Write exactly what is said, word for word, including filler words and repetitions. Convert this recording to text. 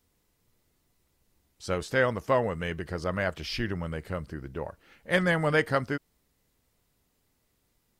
So stay on the phone with me because I may have to shoot them when they come through the door. And then when they come through